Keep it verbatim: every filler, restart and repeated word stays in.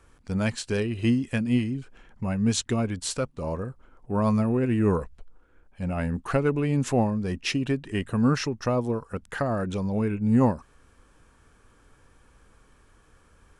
The next day he and Eve, my misguided stepdaughter, were on their way to Europe, and I am credibly informed they cheated a commercial traveler at cards on the way to New York.